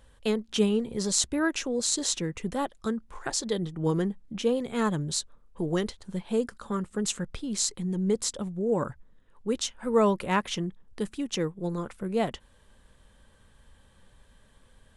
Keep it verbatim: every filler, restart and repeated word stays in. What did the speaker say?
Aunt Jane is a spiritual sister to that unprecedented woman, Jane Addams, who went to the Hague Conference for Peace in the midst of war, which heroic action the future will not forget.